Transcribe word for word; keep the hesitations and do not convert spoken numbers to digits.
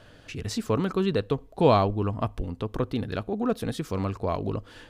Si forma il cosiddetto coagulo, appunto, proteine della coagulazione, si forma il coagulo.